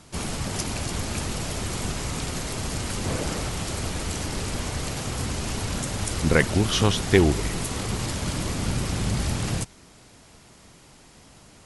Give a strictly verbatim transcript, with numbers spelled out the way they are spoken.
Recursos T V.